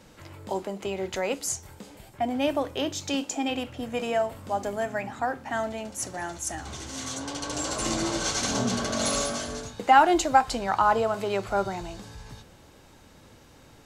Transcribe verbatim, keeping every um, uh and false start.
open theater drapes, and enable H D ten eighty p video while delivering heart-pounding surround sound. Without interrupting your audio and video programming,